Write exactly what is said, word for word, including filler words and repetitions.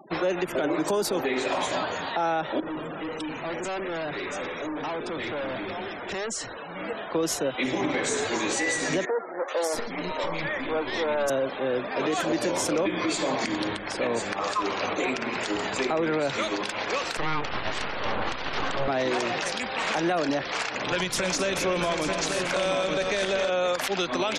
very difficult because of uh, I run uh, out of uh, hands because uh, the first uh, was uh, uh, a little bit slow, so our uh, my alone, yeah. Let me translate for a moment. Uh, we vond het te lang.